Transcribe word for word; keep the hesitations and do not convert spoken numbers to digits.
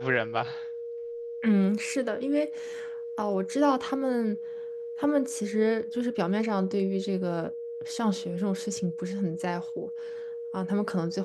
夫人吧。嗯，是的，因为，啊，我知道他们他们其实就是表面上对于这个上学这种事情不是很在乎，啊，他们可能最